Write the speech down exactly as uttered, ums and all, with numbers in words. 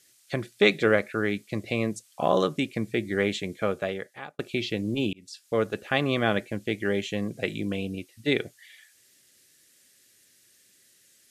Config directory contains all of the configuration code that your application needs for the tiny amount of configuration that you may need to do.